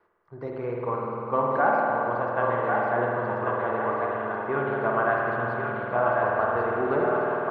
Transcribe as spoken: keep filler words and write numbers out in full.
de que con Chromecast, como cosas tan necesarias, cosas tan de coordinación y cámaras que son sincronizadas por parte de Google,